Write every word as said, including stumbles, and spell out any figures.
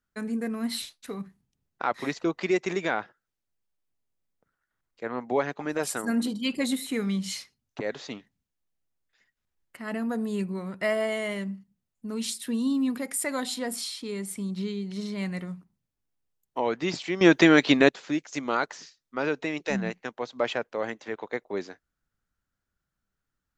ainda não achou. Ah, por isso que eu queria te ligar. Quero uma boa recomendação. Precisando de dicas de filmes. Quero sim. Caramba, amigo. É... No streaming, o que é que você gosta de assistir, assim, de, de gênero? Ó, de streaming eu tenho aqui Netflix e Max, mas eu tenho internet, Hum. então eu posso baixar torrent e ver qualquer coisa.